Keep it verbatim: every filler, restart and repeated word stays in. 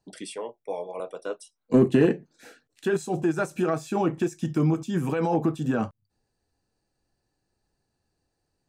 nutrition pour avoir la patate. Ok. Quelles sont tes aspirations et qu'est-ce qui te motive vraiment au quotidien?